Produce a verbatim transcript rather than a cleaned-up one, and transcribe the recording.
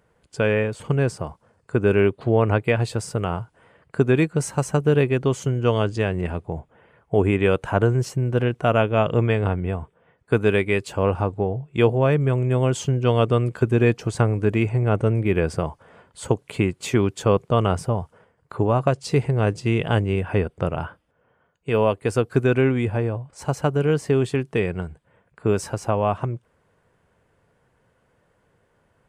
저의 손에서 그들을 구원하게 하셨으나 그들이 그 사사들에게도 순종하지 아니하고 오히려 다른 신들을 따라가 음행하며 그들에게 절하고 여호와의 명령을 순종하던 그들의 조상들이 행하던 길에서 속히 치우쳐 떠나서 그와 같이 행하지 아니하였더라. 여호와께서 그들을 위하여 사사들을 세우실 때에는 그 사사와 함께